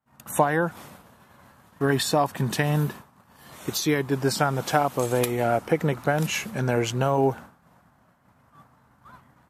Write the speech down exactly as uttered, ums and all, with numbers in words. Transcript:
fire, very self-contained. You can see I did this on the top of a uh, picnic bench, and there's no